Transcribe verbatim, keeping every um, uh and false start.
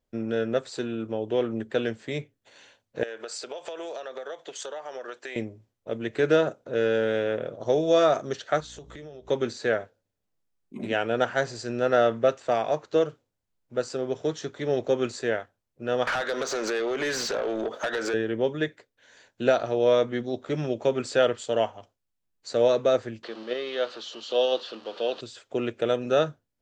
ن- نفس الموضوع اللي بنتكلم فيه. آه، بس بافالو انا جربته بصراحة مرتين قبل كده. آه، هو مش حاسه قيمة مقابل سعر. يعني انا حاسس ان انا بدفع اكتر بس ما باخدش قيمة مقابل سعر. انما حاجة مثلا زي ويليز او حاجة زي ريبوبليك، لا هو بيبقوا قيمة مقابل سعر بصراحة. سواء بقى في الكمية، في الصوصات، في البطاطس، في كل الكلام ده.